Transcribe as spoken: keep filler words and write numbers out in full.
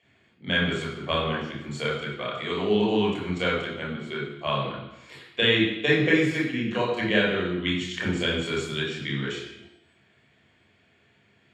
members of the Parliamentary Conservative Party, or all, all of the Conservative members of Parliament. They, they basically got together and reached consensus that it should be Rishi.